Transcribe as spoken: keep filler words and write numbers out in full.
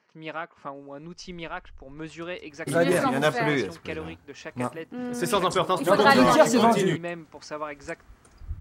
miracle, enfin ou un outil miracle pour mesurer exactement la consommation calorique de chaque non. athlète. Mmh. C'est sans importance. Il faudra le dire, c'est vendu. Même pour savoir exactement.